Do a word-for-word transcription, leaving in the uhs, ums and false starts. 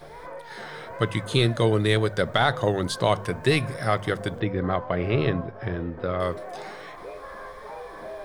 But you can't go in there with the backhoe and start to dig out. You have to dig them out by hand. And uh,